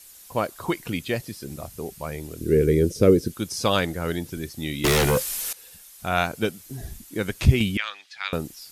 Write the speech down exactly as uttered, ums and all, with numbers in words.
quite quickly jettisoned, I thought, by England, really. And so it's a good sign going into this new year that uh, that you know, the key young talents